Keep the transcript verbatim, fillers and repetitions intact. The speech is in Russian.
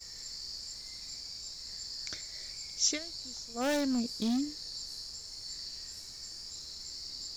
всякие слаймы и